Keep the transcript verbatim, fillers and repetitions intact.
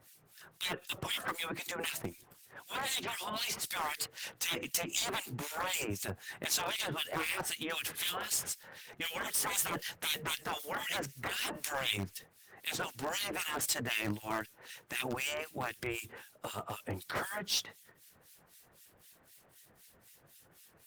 And apart from you, we can do nothing. We need your Holy Spirit to, to even breathe. And so we just would ask that you would fill us. Your word says that, that, that the word is God breathed. And so breathe in us today, Lord, that we would be uh, uh, encouraged,